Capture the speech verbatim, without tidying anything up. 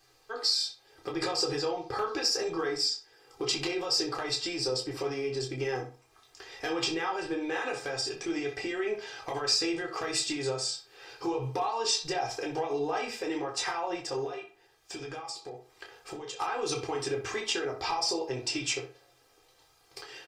works, but because of his own purpose and grace, which he gave us in Christ Jesus before the ages began, and which now has been manifested through the appearing of our Savior Christ Jesus, who abolished death and brought life and immortality to light through the gospel, for which I was appointed a preacher, an apostle, and teacher.